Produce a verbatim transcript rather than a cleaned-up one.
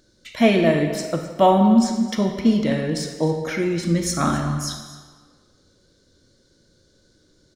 Payloads of bombs, torpedoes, or cruise missiles.